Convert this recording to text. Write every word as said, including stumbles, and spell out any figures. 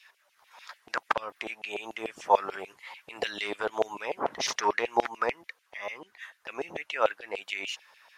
The party gained a following in the labor movement, student movement, and community organization.